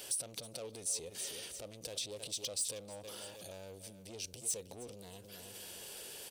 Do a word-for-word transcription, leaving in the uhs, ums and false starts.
stamtąd audycję. Pamiętacie, jakiś czas temu e, Wierzbice Górne